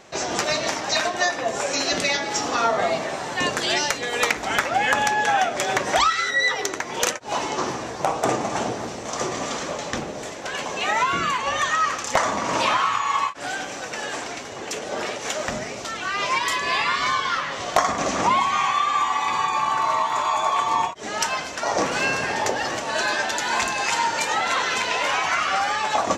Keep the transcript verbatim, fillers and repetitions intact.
Ladies and gentlemen, we'll see you back tomorrow.